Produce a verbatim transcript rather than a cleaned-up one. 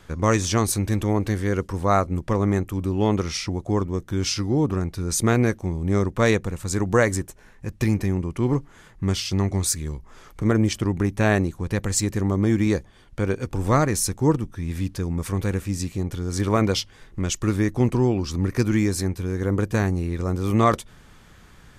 Boris Johnson tentou ontem ver aprovado no Parlamento de Londres o acordo a que chegou durante a semana com a União Europeia para fazer o Brexit a trinta e um de outubro, mas não conseguiu. O primeiro-ministro britânico até parecia ter uma maioria para aprovar esse acordo, que evita uma fronteira física entre as Irlandas, mas prevê controlos de mercadorias entre a Grã-Bretanha e a Irlanda do Norte.